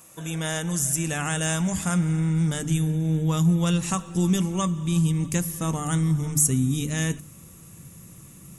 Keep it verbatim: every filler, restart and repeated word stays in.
بما نزل على محمد وهو الحق من ربهم كفر عنهم سيئات